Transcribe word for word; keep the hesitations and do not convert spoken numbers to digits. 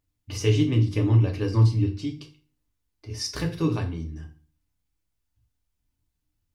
Il s'agit de médicaments de la classe d'antibiotiques des streptogramines.